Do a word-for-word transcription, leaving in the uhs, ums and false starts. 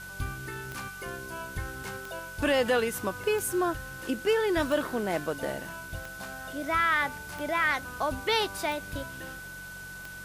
Predali smo pismo i bili na vrhu nebodera. Grad, grad, obećaj ti,